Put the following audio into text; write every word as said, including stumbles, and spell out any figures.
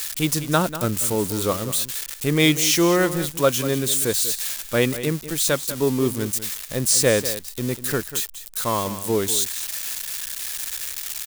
He did not unfold his arms. He made sure of his bludgeon in his fist by an imperceptible movement, and said in a curt, calm voice,